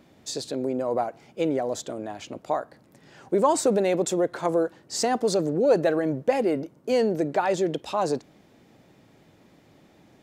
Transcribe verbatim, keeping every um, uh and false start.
system we know about in Yellowstone National Park. We've also been able to recover samples of wood that are embedded in the geyser deposit.